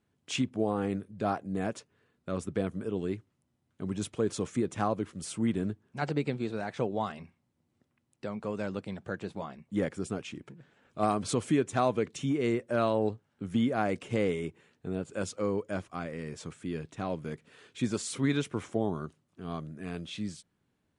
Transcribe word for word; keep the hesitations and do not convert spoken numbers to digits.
cheap wine dot net. That was the band from Italy. And we just played Sofia Talvik from Sweden. Not to be confused with actual wine. Don't go there looking to purchase wine. Yeah, because it's not cheap. Um, Sofia Talvik, T A L V I K, and that's S O F I A, Sofia Talvik. She's a Swedish performer, um, and she's